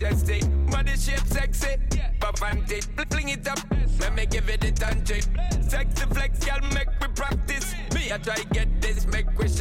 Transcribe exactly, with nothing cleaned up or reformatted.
Just say, body shape sexy. Pop and tape, fling it up. Let me give it a tantrum. Sexy flex, y'all make me practice. Me, I try get this, make we